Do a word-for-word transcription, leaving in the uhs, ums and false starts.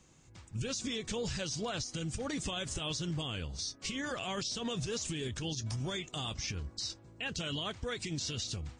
This vehicle has less than forty-five thousand miles. Here are some of this vehicle's great options: anti-lock braking system,